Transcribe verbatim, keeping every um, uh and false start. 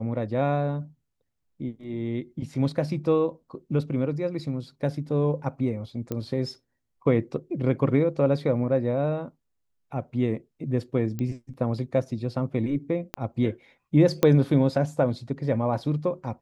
amurallada. Y hicimos casi todo, co- los primeros días lo hicimos casi todo a pie, o sea, entonces fue to- recorrido de toda la ciudad amurallada a pie. Después visitamos el Castillo San Felipe a pie. Y después nos fuimos hasta un sitio que se llama Basurto a